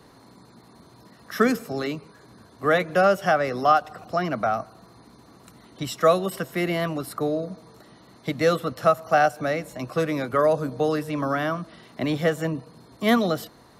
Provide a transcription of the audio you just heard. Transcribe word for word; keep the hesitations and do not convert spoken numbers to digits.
Truthfully, Greg does have a lot to complain about. He struggles to fit in with school. He deals with tough classmates, including a girl who bullies him around, and he has an endless